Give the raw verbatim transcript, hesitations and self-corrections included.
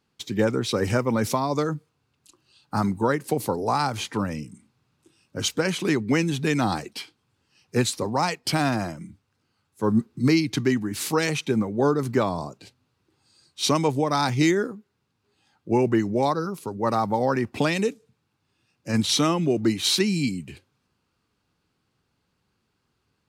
Together, say, Heavenly Father, I'm grateful for live stream, especially a Wednesday night. It's the right time for me to be refreshed in the Word of God. Some of what I hear will be water for what I've already planted, and some will be seed